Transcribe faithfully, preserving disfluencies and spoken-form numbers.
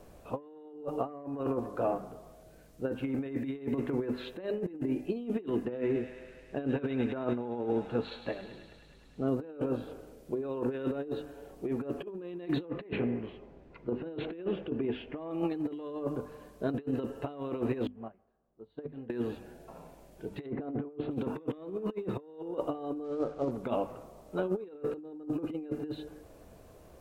whole armor of God, that ye may be able to withstand in the evil day, and having done all to stand. Now there, as we all realize, we've got two main exhortations. The first is to be strong in the Lord and in the power of his might. The second is to take unto us and to put on the whole armor of God. Now we are at the moment looking at this